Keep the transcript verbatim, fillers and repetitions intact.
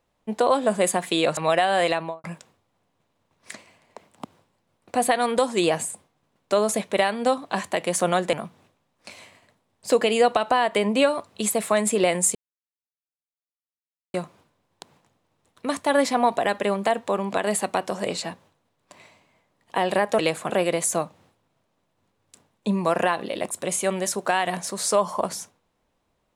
todos los desafíos, la morada del amor. Pasaron dos días, todos esperando hasta que sonó el teléfono. Su querido papá atendió y se fue en silencio. Más tarde llamó para preguntar por un par de zapatos de ella. Al rato el teléfono regresó. Imborrable la expresión de su cara, sus ojos.